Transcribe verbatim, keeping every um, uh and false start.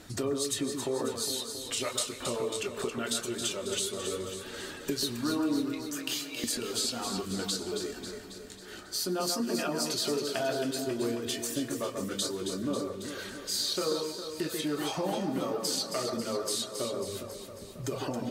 those two chords juxtaposed or put next to each other, sort of, is really the key to the sound of Mixolydian. So now something else to sort of add into the way that you think about the Mixolydian mode. So if your home notes are the notes of the home